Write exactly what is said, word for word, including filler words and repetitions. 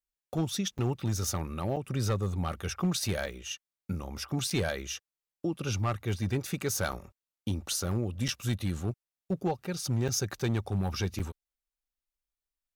consiste na utilização não autorizada de marcas comerciais, nomes comerciais, outras marcas de identificação, impressão ou dispositivo ou qualquer semelhança que tenha como objetivo